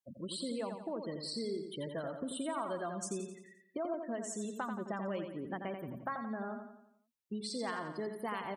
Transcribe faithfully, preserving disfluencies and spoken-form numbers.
不适用或者是觉得不需要的东西，丢了可惜，放不占位置，那该怎么办呢？于是啊，我就在